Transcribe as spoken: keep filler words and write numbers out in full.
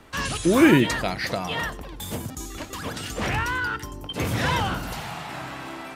Ultra stark.